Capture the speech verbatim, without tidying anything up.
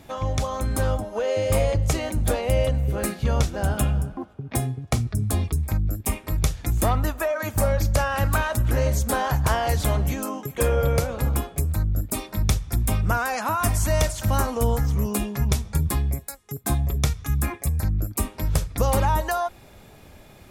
Don't wanna wait in vain for your love. From the very first time I placed my eyes on you, girl, my heart says follow through. But I know